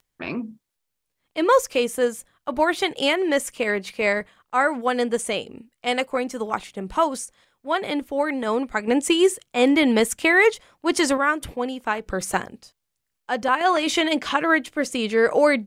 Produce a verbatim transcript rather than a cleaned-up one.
In most cases, abortion and miscarriage care are one and the same. And according to the Washington Post, one in four known pregnancies end in miscarriage, which is around twenty-five percent. A dilation and curettage procedure, or